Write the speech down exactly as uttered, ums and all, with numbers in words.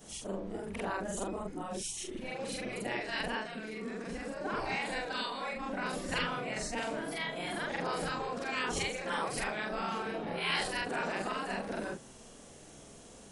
Żadne samotności. Nie musi być tak, że za ludzi, tylko się zdołuje, że w domu i po prostu samo mieszkał. No ja nie znam taką osobą, która siedzi w domu ciągle, bo jeżdżę trochę, chodzę.